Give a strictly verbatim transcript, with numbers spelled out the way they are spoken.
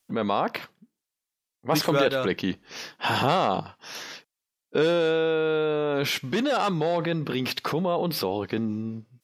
mehr mag. Was Big kommt Rider. Jetzt, Blackie? Haha. Äh, Spinne am Morgen bringt Kummer und Sorgen.